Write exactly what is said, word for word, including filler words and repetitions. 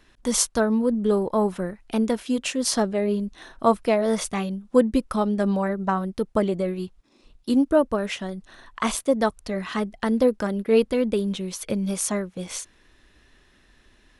the storm would blow over and the future sovereign of Gerolstein would become the more bound to Polidori, in proportion as the doctor had undergone greater dangers in his service.